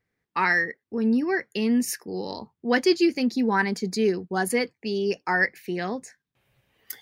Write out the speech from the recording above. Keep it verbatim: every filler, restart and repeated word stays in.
art. When you were in school, what did you think you wanted to do? Was it the art field?